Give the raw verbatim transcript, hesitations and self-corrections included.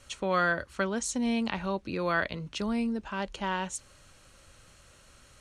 for for listening. I hope you are enjoying the podcast.